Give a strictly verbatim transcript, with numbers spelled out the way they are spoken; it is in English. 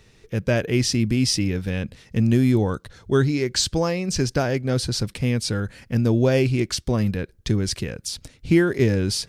at that A C B C event in New York, where he explains his diagnosis of cancer and the way he explained it to his kids. Here is